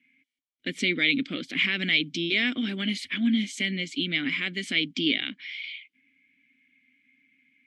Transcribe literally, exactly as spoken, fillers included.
let's say writing a post, I have an idea. Oh, I want to, I want to send this email. I have this idea.